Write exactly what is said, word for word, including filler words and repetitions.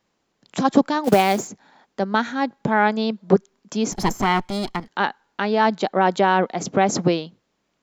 Choa Chu Kang West, the Mahaprajna Buddhist Society and Ayer Rajah Expressway